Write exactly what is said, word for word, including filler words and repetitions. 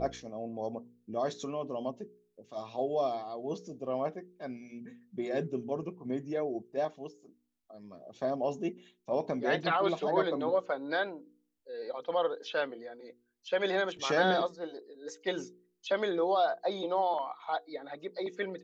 اكشن او المغامره. لو عايز تقول إن هو دراماتيك فهو وسط الدراماتيك كان بيقدم برضه كوميديا وبتاع في وسط، أما- فاهم قصدي؟ فهو كان يعني انت بيقدم عاوز كل حاجه تقول ان وكان هو فنان آه، يعتبر شامل. يعني شامل هنا مش معناه شامل. قصدي ال- السكيلز، شامل اللي هو اي نوع ح- يعني هتجيب اي فيلم